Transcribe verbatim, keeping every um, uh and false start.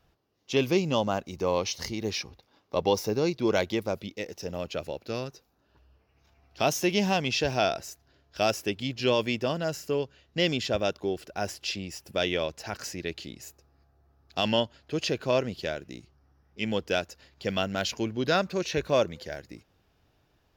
جلوه‌ای نامرئی داشت خیره شد و با صدای دورگه و بی‌اعتنا جواب داد: خستگی همیشه هست. خستگی جاویدان است و نمی شود گفت از چیست و یا تقصیر کیست. اما تو چه کار می کردی؟ این مدت که من مشغول بودم تو چه کار می کردی؟